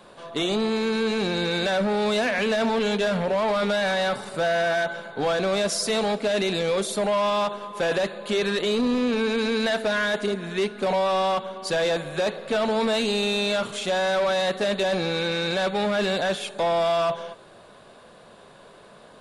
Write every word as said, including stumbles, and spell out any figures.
إنه يعلم الجهر وما يخفى ونيسرك لليسرى فذكر إن نفعت الذكرى سيذكر من يخشى ويتجنبها الأشقى